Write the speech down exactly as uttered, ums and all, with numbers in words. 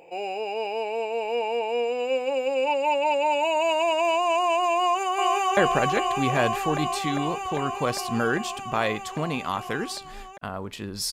Our project, we had forty-two pull requests merged by twenty authors, uh, which is